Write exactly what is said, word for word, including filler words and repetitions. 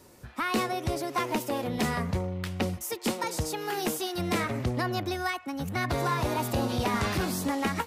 А я выгляжу так растерянно, сучу больше, чем у Есенина, но мне плевать на них, на буква и растения. Грустно на